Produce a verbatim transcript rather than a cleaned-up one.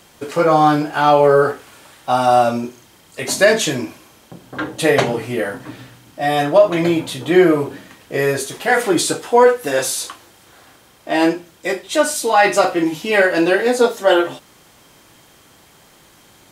Put on our um, extension table here, and what we need to do is to carefully support this, and it just slides up in here, and there is a threaded hole.